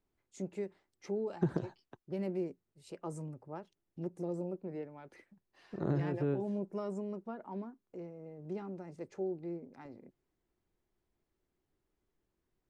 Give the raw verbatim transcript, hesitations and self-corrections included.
Çünkü çoğu erkek, gene bir şey azınlık var. Mutlu azınlık mı diyelim artık? Evet, Yani o evet. mutlu azınlık var ama e, bir yandan işte çoğu bir yani